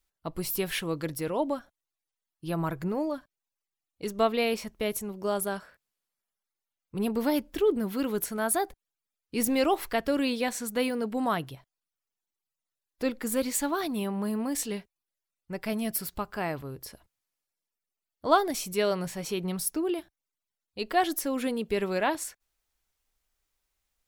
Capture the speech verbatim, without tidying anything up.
опустевшего гардероба. Я моргнула, избавляясь от пятен в глазах. Мне бывает трудно вырваться назад из миров, которые я создаю на бумаге. Только за рисованием мои мысли наконец успокаиваются. Лана сидела на соседнем стуле и, кажется, уже не первый раз